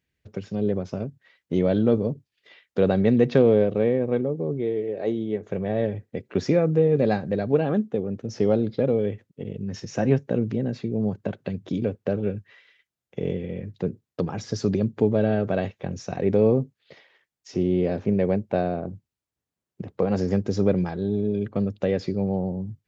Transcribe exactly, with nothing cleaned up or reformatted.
personas le pasaba, igual loco, pero también de hecho es re, re loco que hay enfermedades exclusivas de, de la, de la pura mente, pues entonces igual, claro, es, es necesario estar bien, así como estar tranquilo, estar, eh, to- tomarse su tiempo para, para descansar y todo, si a fin de cuentas después uno se siente súper mal cuando está ahí así como